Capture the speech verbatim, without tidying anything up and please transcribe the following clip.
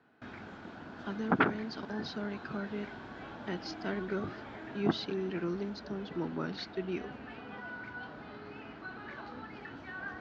Other brands also recorded at Stargov using the Rolling Stones Mobile Studio.